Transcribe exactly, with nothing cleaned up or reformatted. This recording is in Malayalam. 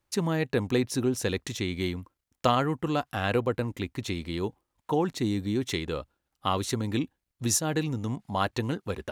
അനുയോജ്യമായ ടെംപ്ലേറ്റ്സുകൾ സെലക്ട് ചെയ്യുകയും താഴോട്ടുള്ള ആരോ ബട്ടൺ ക്ലിക്ക് ചെയ്യുകയോ കോൾ ചെയ്യുകയോ ചെയ്ത് ആവശ്യമെങ്കിൽ വിസാർഡിൽ നിന്നും മാറ്റങ്ങൾ വരുത്താം.